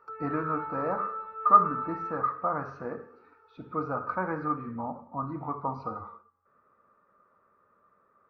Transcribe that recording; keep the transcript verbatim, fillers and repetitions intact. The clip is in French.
Et le notaire, comme le dessert paraissait, se posa très résolument en libre penseur.